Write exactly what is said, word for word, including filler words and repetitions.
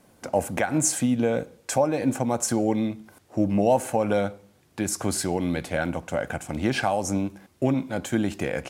auf ganz viele tolle Informationen, humorvolle Diskussionen mit Herrn Doktor Eckhard von Hirschhausen und natürlich der